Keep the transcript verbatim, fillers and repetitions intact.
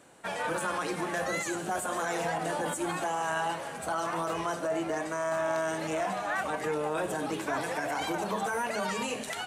bersama ibunda tercinta sama ayahanda tercinta. Salam hormat dari Danang ya. Waduh, cantik banget kakakku. Tepuk tangan dong. Ini